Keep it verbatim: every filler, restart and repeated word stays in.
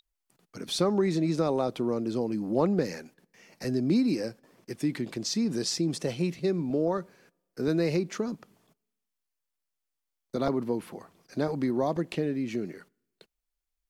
But if some reason he's not allowed to run, there's only one man. And the media, if you can conceive this, seems to hate him more than they hate Trump, that I would vote for. And that would be Robert Kennedy Junior